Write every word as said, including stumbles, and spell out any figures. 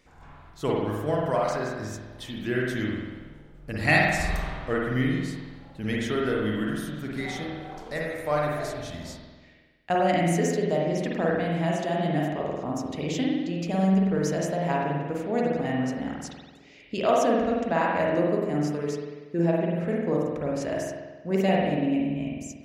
So reform process is to, there to enhance our communities, to make sure that we reduce duplication and we find efficiencies. Ella insisted that his department has done enough public consultation detailing the process that happened before the plan was announced. He also poked back at local councillors who have been critical of the process without naming any names.